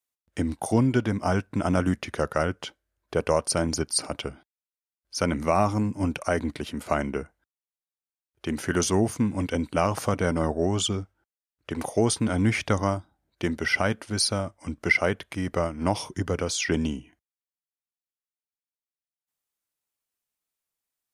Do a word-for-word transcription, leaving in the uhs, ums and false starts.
im Grunde dem alten Analytiker galt, der dort seinen Sitz hatte, seinem wahren und eigentlichen Feinde, dem Philosophen und Entlarver der Neurose, dem großen Ernüchterer, dem Bescheidwisser und Bescheidgeber noch über das Genie.